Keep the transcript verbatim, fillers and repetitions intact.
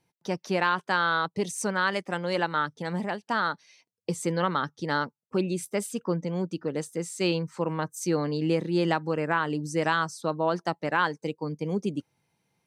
chiacchierata personale tra noi e la macchina, ma in realtà, essendo una macchina, quegli stessi contenuti, quelle stesse informazioni le rielaborerà, le userà a sua volta per altri contenuti di